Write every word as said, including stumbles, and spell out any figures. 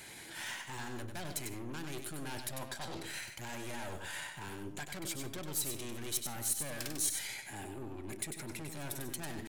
and the belting Mani Kuna Tokol Dayao, and that comes from a double C D released by Stearns um, ooh, from two thousand ten.